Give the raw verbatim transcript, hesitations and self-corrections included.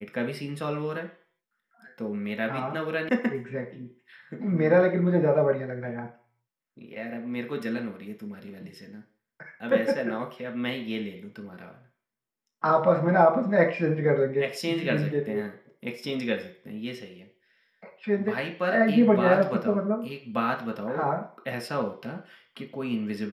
का भी scene solve हो रहा है, तो मेरा भी इतना हाँ बुरा नहीं। एग्जैक्टली मेरा लेकिन मुझे ज्यादा बढ़िया लग रहा है यार। यार अब मेरे को जलन हो रही है तुम्हारी वाली से ना। अब ऐसा ना हो कि अब मैं ये ले लूँ तुम्हारा वाला। आपस में ना आपस में एक्सचेंज कर लेंगे एक्सचेंज कर स्क्रीन के सकते लिए। हैं, एक्सचेंज कर सकते हैं, ये सही है एक्सचेंज भाई। पर ये एक बढ़िया है बात फिर तो बताओ, मतलब। एक बात बताओ, हाँ ऐसा होता कि कोई इनविजिबल